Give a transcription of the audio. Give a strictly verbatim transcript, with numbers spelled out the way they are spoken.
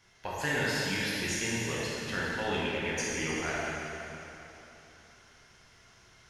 Pothinus used his influence to turn Ptolemy against Cleopatra.